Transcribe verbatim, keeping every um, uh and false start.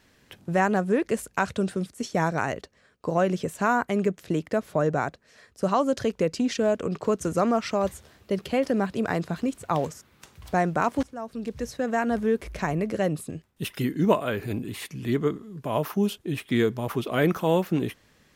Werner Wülk ist achtundfünfzig Jahre alt. Gräuliches Haar, ein gepflegter Vollbart. Zu Hause trägt er T-Shirt und kurze Sommershorts, denn Kälte macht ihm einfach nichts aus. Beim Barfußlaufen gibt es für Werner Wülk keine Grenzen. Ich gehe überall hin. Ich lebe barfuß, ich gehe barfuß einkaufen. Ich